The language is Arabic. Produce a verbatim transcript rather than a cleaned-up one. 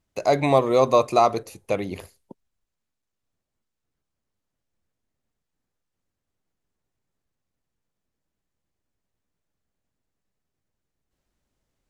أجمل رياضة اتلعبت في التاريخ.